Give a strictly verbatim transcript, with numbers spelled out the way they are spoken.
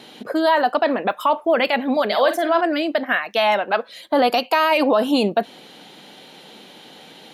เพื่อนแล้วก็เป็นเหมือนแบบครอบครัวด้วยกันทั้งหมดเนี่ยโอ้ยฉันว่ามันไม่มีปัญหาแกแบบแบบอะไรใกล้ๆหัวหิน